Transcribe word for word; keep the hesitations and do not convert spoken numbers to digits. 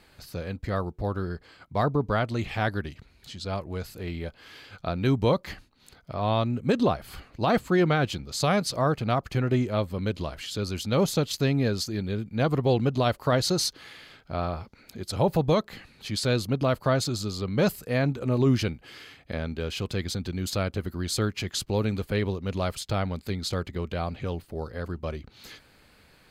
with uh, N P R reporter Barbara Bradley Haggerty. She's out with a, a new book on midlife, Life Reimagined, the science, art, and opportunity of a midlife. She says there's no such thing as the inevitable midlife crisis. Uh, it's a hopeful book. She says midlife crisis is a myth and an illusion. And uh, she'll take us into new scientific research, exploding the fable that midlife is a time when things start to go downhill for everybody.